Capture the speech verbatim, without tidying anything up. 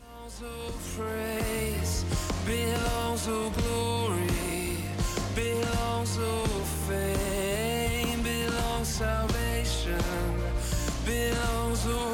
Belongs all glory, belongs all fame, belongs salvation, belongs all